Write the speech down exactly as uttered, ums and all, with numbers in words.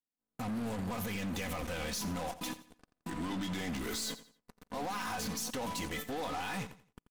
A more worthy endeavour there is not. It will be dangerous. Well, that hasn't stopped you before, eh?